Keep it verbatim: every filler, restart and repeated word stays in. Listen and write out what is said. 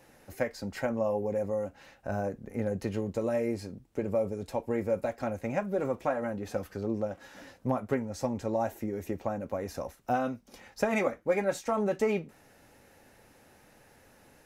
effects, some tremolo or whatever, uh, you know, digital delays, a bit of over-the-top reverb, that kind of thing. Have a bit of a play around yourself, because it uh, might bring the song to life for you if you're playing it by yourself. Um, so anyway, we're going to strum the D.